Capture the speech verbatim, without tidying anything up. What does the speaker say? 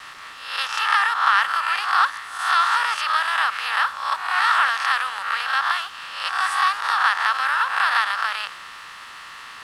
ଏସିଆର ପାର୍କଗୁଡ଼ିକ ସହର ଜୀବନର ଭିଡ଼ ଓ କୋଳାହଳଠାରୁ ମୁକୁଳିବା ପାଇଁ ଏକ ଶାନ୍ତ ବାତାବରଣ ପ୍ରଦାନ କରେ।